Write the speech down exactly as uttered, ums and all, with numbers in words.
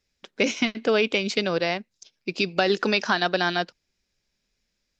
पे तो वही टेंशन हो रहा है, क्योंकि बल्क में खाना बनाना